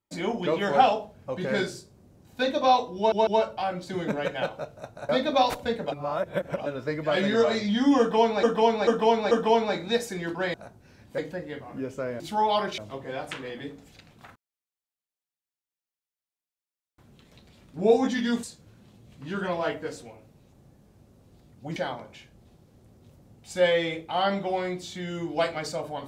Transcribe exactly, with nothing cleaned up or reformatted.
you with Go your help, okay. because think about what, what what I'm doing right now. think about think about. And think about. And you're about. you are going like you're going like you're going like you're going like this in your brain. Think, thinking about it. Yes, I am. Throw out a. Okay, that's a maybe. What would you do? You're gonna like this one. We challenge. Say I'm going to light myself on